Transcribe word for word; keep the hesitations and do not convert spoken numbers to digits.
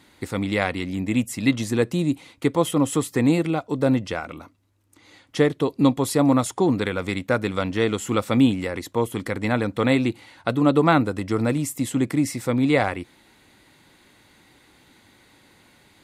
i familiari e gli indirizzi legislativi che possono sostenerla o danneggiarla. Certo, non possiamo nascondere la verità del Vangelo sulla famiglia, ha risposto il cardinale Antonelli ad una domanda dei giornalisti sulle crisi familiari.